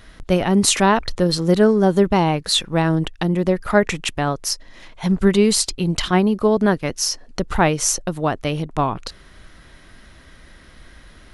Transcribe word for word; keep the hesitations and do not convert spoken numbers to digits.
They unstrapped those little leather bags round under their cartridge belts and produced in tiny gold nuggets the price of what they had bought.